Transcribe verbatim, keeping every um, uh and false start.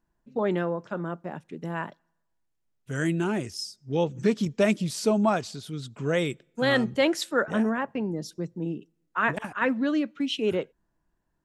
point oh will come up after that. Very nice. Well, Vicki, thank you so much. This was great. Glenn, um, thanks for yeah. unwrapping this with me. I, yeah. I really appreciate it.